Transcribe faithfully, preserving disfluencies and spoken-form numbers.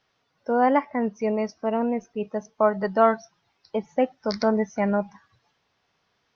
Todas las canciones fueron escritas por The Doors, excepto donde se anota.